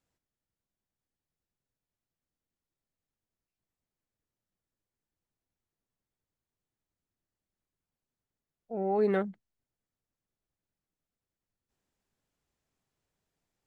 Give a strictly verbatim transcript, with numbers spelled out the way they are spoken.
Uy, no.